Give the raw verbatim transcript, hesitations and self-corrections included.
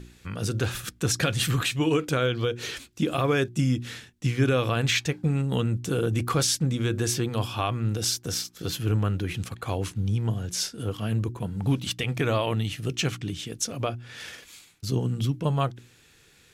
Also das, das kann ich wirklich beurteilen, weil die Arbeit, die, die wir da reinstecken und äh, die Kosten, die wir deswegen auch haben, das, das, das würde man durch den Verkauf niemals äh, reinbekommen. Gut, ich denke da auch nicht wirtschaftlich jetzt, aber so ein Supermarkt